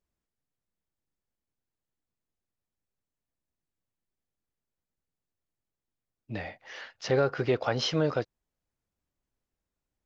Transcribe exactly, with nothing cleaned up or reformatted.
네. 제가 그게 관심을 가,